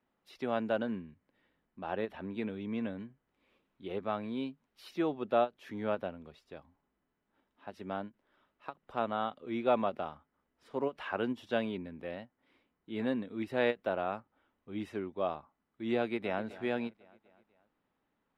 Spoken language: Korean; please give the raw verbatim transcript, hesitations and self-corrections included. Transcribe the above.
치료한다는 말에 담긴 의미는 예방이 치료보다 중요하다는 것이죠. 하지만 학파나 의가마다 서로 다른 주장이 있는데 이는 의사에 따라 의술과 의학에 대한 소양이